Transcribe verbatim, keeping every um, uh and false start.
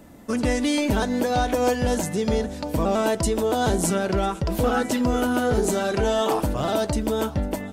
Undeni handa dolas dimin Fatima Zahra Fatima Zahra Fatima